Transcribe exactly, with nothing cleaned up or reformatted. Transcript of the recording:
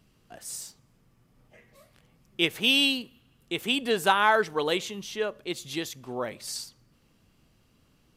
us. If he, if he desires relationship, it's just grace.